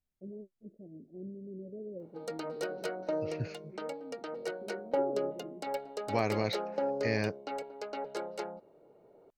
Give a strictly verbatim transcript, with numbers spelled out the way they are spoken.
Aman tanrım, anneme neler öldürdüm. Var var. Ee,